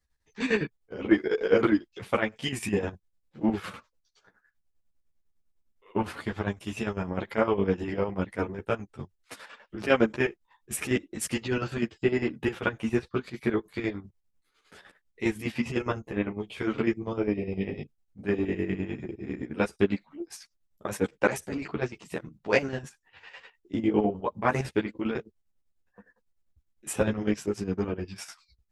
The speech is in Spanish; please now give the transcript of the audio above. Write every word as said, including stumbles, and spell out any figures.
Ri- ri- franquicia. Uf, uf, qué franquicia me ha marcado o ha llegado a marcarme tanto. Últimamente, es que, es que yo no soy de, de franquicias porque creo que es difícil mantener mucho el ritmo de, de las películas. Hacer tres películas y que sean buenas, y, o varias películas. Saben, no me gusta el Señor de los Anillos.